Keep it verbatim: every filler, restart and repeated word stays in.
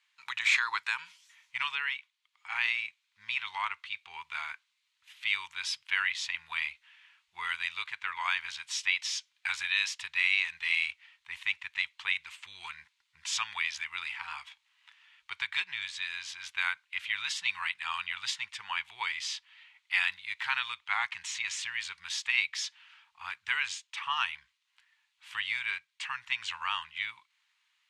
Would you share with them? You know, Larry, I meet a lot of people that feel this very same way, where they look at their life as it states as it is today, and they, they think that they've played the fool, and in some ways they really have. But the good news is, is that if you're listening right now and you're listening to my voice, and you kind of look back and see a series of mistakes, uh, there is time for you to turn things around. You